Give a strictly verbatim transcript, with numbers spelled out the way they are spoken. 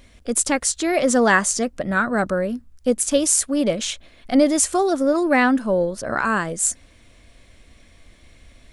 Its texture is elastic but not rubbery. It tastes sweetish, and it is full of little round holes or eyes.